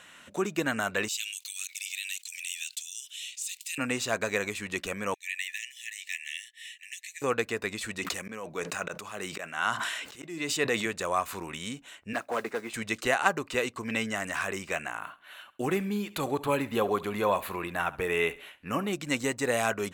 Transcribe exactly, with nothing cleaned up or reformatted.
Kũringana na ndari cia mwaka wa ngiri igĩrĩ na ikũmi na ithatũ, sekta ĩno nĩ ĩcangagĩra gĩcunjĩ kĩa mĩrongo ĩrĩ na ithano harĩ igana na nĩkĩo gĩthondekete gĩcunjĩ kĩa mĩrongo ĩtandatũ harĩ igana kĩa indo iria ciendagio nja wa bũrũri na kwandĩka gĩcunjĩ kĩa andũ kĩa ikũmi na inyanya harĩ igana. Ũrĩmi to gũtwarithia wonjoria wa bũrũri na mbere, no nĩ nginyagia njĩra ya andũ